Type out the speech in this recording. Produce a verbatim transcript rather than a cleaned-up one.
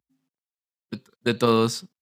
de, de todos.